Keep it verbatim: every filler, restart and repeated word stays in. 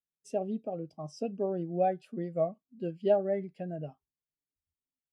desservie par le train Sudbury White River de Via Rail Canada.